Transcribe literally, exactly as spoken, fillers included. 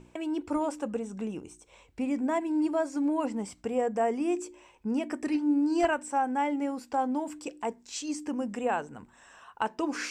нами не просто брезгливость, перед нами невозможность преодолеть некоторые нерациональные установки о чистом и грязном, о том,